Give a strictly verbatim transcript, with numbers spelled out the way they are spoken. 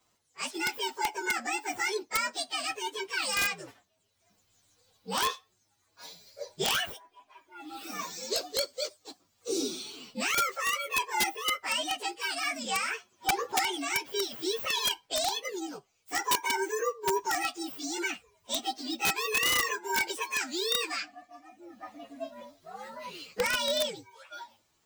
Acho que você foi tomar banho, foi só limpar o que que a gata tinha encalhado. Né? Yes? Não, fala pra você, rapaz, ele já tinha encalhado já. Ele não pode não, filho. Isso aí é peido, menino. Só faltava os urubu por aqui em cima. Ele tem que vir, tá vendo? Não, urubu, a bicha tá viva. Lá ele.